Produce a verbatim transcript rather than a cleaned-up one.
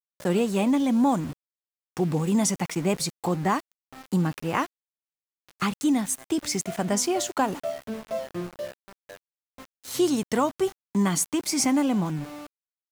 ιστορία για ένα λεμόνι που μπορεί να σε ταξιδέψει κοντά ή μακριά, αρκεί να στύψεις τη φαντασία σου καλά. Χίλιοι τρόποι να στύψεις ένα λεμόνι.